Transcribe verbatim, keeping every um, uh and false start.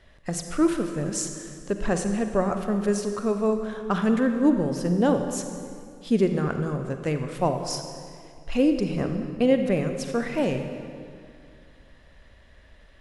As proof of this, the peasant had brought from Vislokovo a hundred rubles in notes. He did not know that they were false, paid to him in advance for hay.